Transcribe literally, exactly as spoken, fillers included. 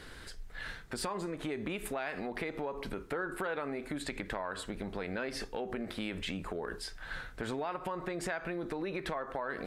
The song's in the key of B flat, and we'll capo up to the third fret on the acoustic guitar so we can play nice open key of G chords. There's a lot of fun things happening with the lead guitar part,